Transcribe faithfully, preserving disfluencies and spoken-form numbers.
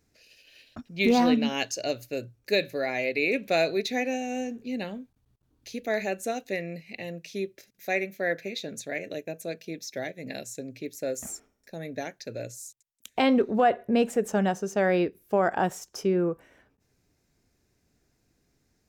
Yeah. Usually not of the good variety, but we try to, you know, keep our heads up and and keep fighting for our patients, right? Like, that's what keeps driving us and keeps us coming back to this. And what makes it so necessary for us to